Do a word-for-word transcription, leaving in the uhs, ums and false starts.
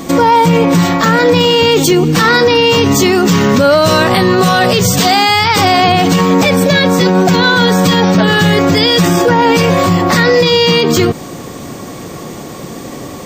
I need you, I need you more and more each day. It's not supposed to hurt this way. I need you.